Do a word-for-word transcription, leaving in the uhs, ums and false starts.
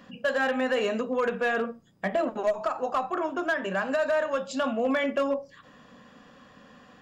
సీత గారి మీద ఎందుకు ఓడిపోయారు అంటే ఒక ఒకప్పుడు ఉంటుందండి రంగా గారు వచ్చిన మూమెంట్